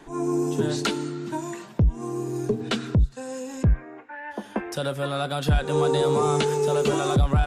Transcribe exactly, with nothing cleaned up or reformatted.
Just tell her feeling like I'm trapped in my damn mind. Tell her feeling like I'm rapping.